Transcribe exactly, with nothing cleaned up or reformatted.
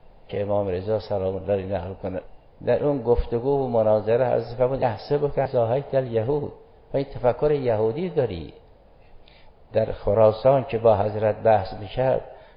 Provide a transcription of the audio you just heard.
که امام رضا سلام الله علیه نقل کنه در اون گفتگو و مناظره عرض فرمود احسبک زاهیت الیهود و این تفکر یهودی داری. در خراسان که با حضرت بحث میکرد